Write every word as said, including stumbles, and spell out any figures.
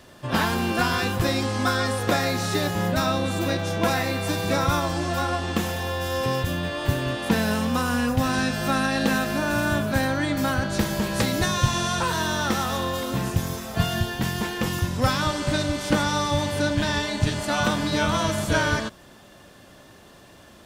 And I think my spaceship knows which way to go. Tell my wife I love her very much. She knows. Ground control to Major Tom, you're sacked.